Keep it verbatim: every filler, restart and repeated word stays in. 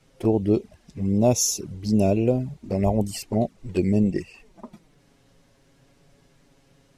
tour de Nasbinal dans l'arrondissement de Mende.